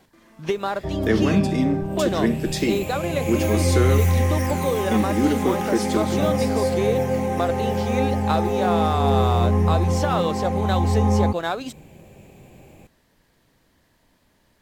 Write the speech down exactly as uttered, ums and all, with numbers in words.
de Martin They went in to bueno, drink the tea, eh, which was served in beautiful crystal glass. Dijo que Martin Hill había avisado, o sea, fue una ausencia con aviso.